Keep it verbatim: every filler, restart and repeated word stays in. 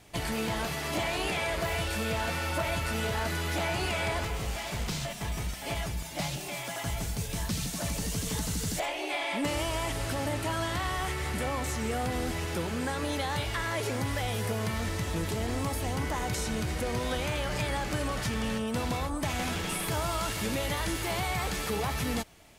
Wake me up, yeah, yeah, wake me up, wake me up, yeah, yeah.ねえこれからどうしよう、どんな未来歩んでいこう、無限の選択肢どれを選ぶも君の問題、そう夢なんて怖くない。